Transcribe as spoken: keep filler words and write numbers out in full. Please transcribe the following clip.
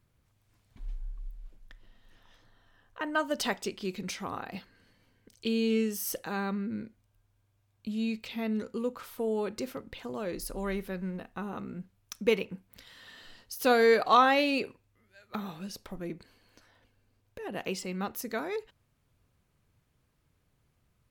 Another tactic you can try is um, you can look for different pillows or even um, bedding. So I, oh, it was probably about eighteen months ago.